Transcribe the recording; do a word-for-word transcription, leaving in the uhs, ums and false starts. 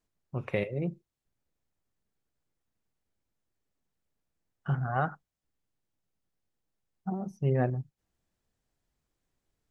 Ok. Ajá. Ah, sí, dale.